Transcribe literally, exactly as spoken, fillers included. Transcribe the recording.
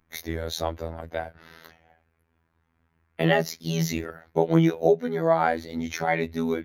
or something like that. And that's easier. But when you open your eyes and you try to do it